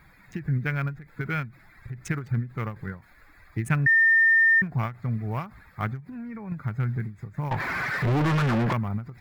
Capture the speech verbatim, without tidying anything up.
같이 등장하는 책들은 대체로 재밌더라고요. 예상 과학 정보와 아주 흥미로운 가설들이 있어서 모르는 용어가 많아서